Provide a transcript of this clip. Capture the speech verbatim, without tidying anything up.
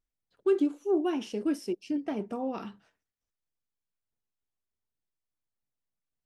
问题户外谁会随身带刀啊？